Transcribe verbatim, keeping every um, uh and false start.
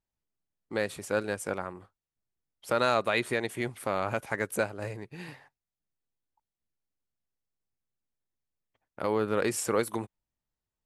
ماشي، سألني أسئلة عامة. بس أنا ضعيف يعني فيهم، فهات حاجات سهلة يعني. أول رئيس رئيس جمهورية.